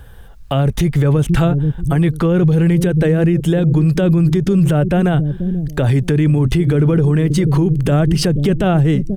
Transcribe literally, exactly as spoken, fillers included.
आर्थिक व्यवस्था आणि कर भरणीच्या तयारीतल्या गुंतागुंतीतून जाताना काहीतरी मोठी गडबड होण्याची खूप दाट शक्यता आहे.